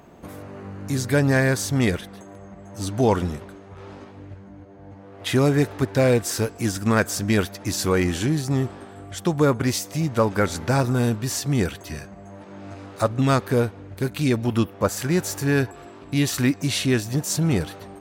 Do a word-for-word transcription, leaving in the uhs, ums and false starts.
Изгоняя смерть. Сборник. Человек пытается изгнать смерть из своей жизни, чтобы обрести долгожданное бессмертие. Однако, какие будут последствия, если исчезнет смерть?